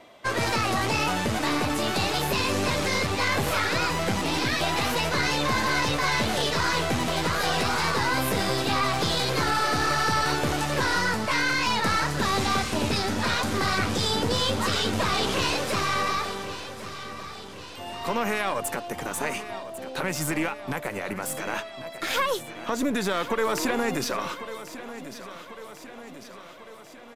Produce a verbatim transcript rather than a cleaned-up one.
この部屋を使ってください。試し刷りは中にありますから。はい。初めてじゃこれは知らないでしょう。